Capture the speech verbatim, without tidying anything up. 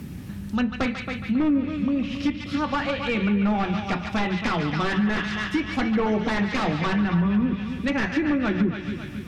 มันไปมึงมึงคิดภาพว่าเอเอมันนอนกับแฟนเก่ามันน่ะที่คอนโดแฟนเก่ามันน่ะมึงในขณะที่มึงอ่ะอยู่